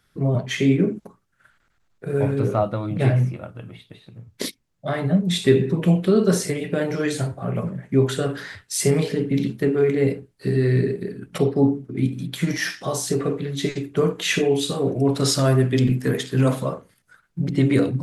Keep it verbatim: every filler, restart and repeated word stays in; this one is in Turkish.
Ama şey yok. Orta Ee, sahada oyuncu yani eksiği vardır Beşiktaş'ta. aynen işte bu noktada da Semih bence o yüzden parlamıyor. Yoksa Semih'le birlikte böyle e, topu iki üç pas yapabilecek dört kişi olsa o orta sahayla birlikte işte Rafa bir de bir